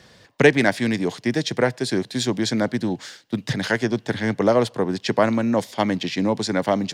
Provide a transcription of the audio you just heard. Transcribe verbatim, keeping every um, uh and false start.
Πρέπει να φύγουν οι ιδιοκτήτες και πρέπει να έρθει ο ιδιοκτήτης ο οποίος να πει του Τενχάκ και του Τενχάκ είναι πολλά καλός προπονητής και πάμε να φάμε και κοινό όπως να φάμε